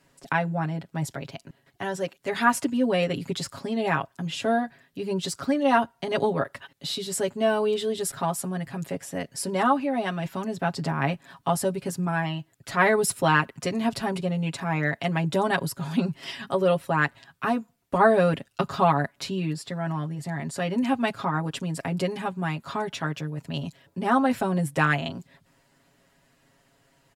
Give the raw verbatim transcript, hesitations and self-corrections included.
I wanted my spray tan. And I was like, there has to be a way that you could just clean it out. I'm sure you can just clean it out and it will work. She's just like, no, we usually just call someone to come fix it. So now here I am. My phone is about to die. Also because my tire was flat, didn't have time to get a new tire, and my donut was going a little flat. I borrowed a car to use to run all these errands. So I didn't have my car, which means I didn't have my car charger with me. Now my phone is dying.